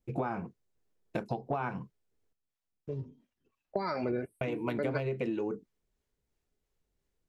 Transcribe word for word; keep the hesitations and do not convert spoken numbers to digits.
ไม่กว้าง แต่พอกว้าง อืมกว้างมันจะ ไม่มัน มัน ก็ไม่ได้เป็นรูท